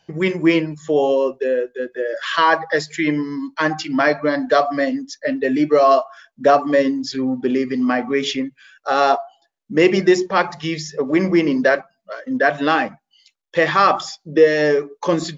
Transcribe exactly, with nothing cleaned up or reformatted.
win-win for the, the, the hard, extreme anti-migrant government and the liberal governments who believe in migration. Uh, maybe this pact gives a win-win in that, uh, in that line. Perhaps the constitution